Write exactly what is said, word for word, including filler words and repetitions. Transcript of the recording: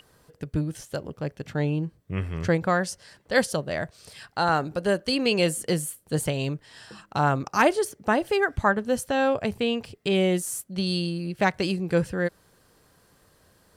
The booths that look like the train, mm-hmm. train cars, they're still there. Um, but the theming is is the same. Um, I just, my favorite part of this, though, I think, is the fact that you can go through